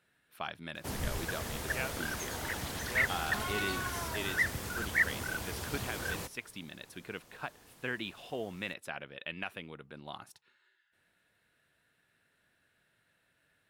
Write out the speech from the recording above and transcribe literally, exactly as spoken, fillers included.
five minutes ago. We don't need to yep. be here. Yep. Uh, it is it is pretty crazy. This could have been sixty minutes. We could have cut thirty whole minutes out of it, and nothing would have been lost.